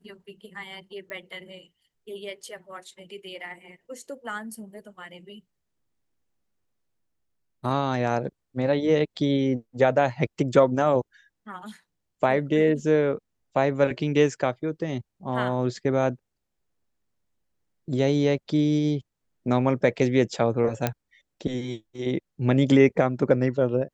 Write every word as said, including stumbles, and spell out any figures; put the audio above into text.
UP की, हाँ यार ये बेटर है, ये ये अच्छी अपॉर्चुनिटी दे रहा है, कुछ तो प्लान्स होंगे तुम्हारे भी। हाँ यार, मेरा ये है कि ज़्यादा हेक्टिक जॉब ना हो। हाँ फाइव बिल्कुल। डेज फाइव वर्किंग डेज काफ़ी होते हैं। हाँ और उसके बाद यही है कि नॉर्मल पैकेज भी अच्छा हो थोड़ा सा, कि मनी के लिए काम तो करना ही पड़ रहा है।